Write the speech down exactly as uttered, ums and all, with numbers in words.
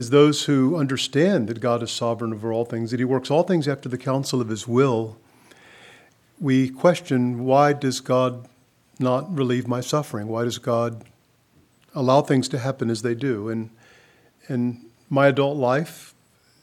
is those who understand that God is sovereign over all things, that he works all things after the counsel of his will. We question, why does God not relieve my suffering? Why does God allow things to happen as they do? And in my adult life,